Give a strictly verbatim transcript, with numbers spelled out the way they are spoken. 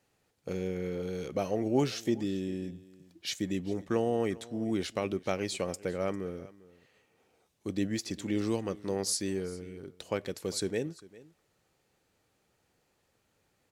Heu, bah, en gros, je fais des je fais des bons plans et tout et je parle de Paris sur Instagram, heu, au début, c'était tous les jours, maintenant c'est, heu, trois quatre fois semaine